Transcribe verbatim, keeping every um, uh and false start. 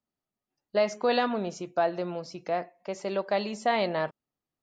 La Escuela Municipal de Música, que se localiza en Arroyo.